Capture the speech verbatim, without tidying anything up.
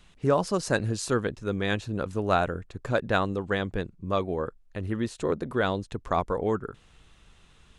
He also sent his servant to the mansion of the latter to cut down the rampant mugwort, and he restored the grounds to proper order.